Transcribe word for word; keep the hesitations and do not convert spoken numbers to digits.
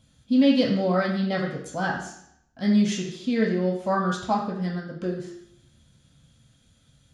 He may get more, and he never gets less, and you should hear the old farmers talk of him in the booth.